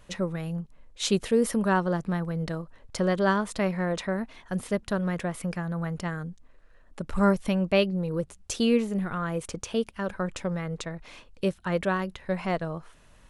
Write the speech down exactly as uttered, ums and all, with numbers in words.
her ring. She threw some gravel at my window, till at last I heard her and slipped on my dressing gown and went down. The poor thing begged me with tears in her eyes to take out her tormentor if I dragged her head off.